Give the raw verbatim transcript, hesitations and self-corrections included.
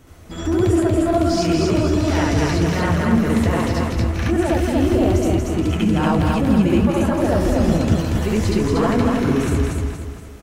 Vestibular